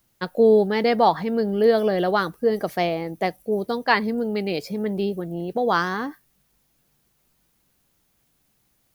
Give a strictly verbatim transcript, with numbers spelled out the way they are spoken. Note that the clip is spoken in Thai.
อะ กูไม่ได้บอกให้มึงเลือกเลยระหว่างเพื่อนกับแฟน แต่กูต้องการให้มึง manage ให้มันดีกว่านี้เปล่าวะ?